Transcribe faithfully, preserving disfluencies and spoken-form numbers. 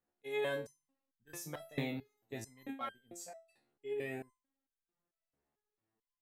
and this methane is emitted by the insect. It is